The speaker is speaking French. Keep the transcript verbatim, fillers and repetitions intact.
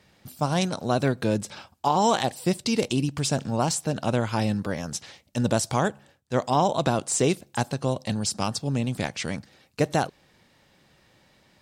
Fine leather goods, all at fifty to eighty percent less than other high-end brands. And the best part? They're all about safe, ethical, and responsible manufacturing. Get that